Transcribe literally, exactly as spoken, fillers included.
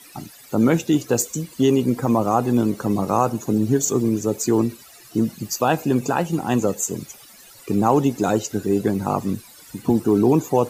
an. Dann möchte ich, dass diejenigen Kameradinnen und Kameraden von den Hilfsorganisationen, die im Zweifel im gleichen Einsatz sind, genau die gleichen Regeln haben in puncto Lohnfort-